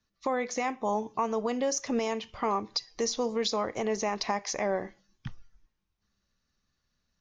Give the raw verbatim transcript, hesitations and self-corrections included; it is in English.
For example, on the Windows command prompt, this will result in a Zantacs error.